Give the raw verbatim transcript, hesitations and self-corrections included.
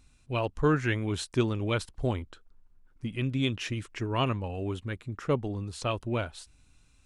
While Pershing was still in West Point, the Indian chief Geronimo was making trouble in the southwest.